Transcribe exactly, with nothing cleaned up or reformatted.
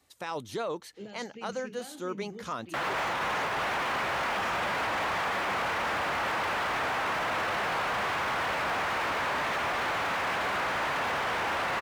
foul jokes, and other disturbing content.